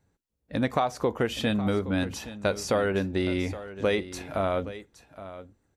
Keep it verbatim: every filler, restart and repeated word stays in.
In the classical Christian the classical movement Christian that started in the, started in late, the uh, late uh,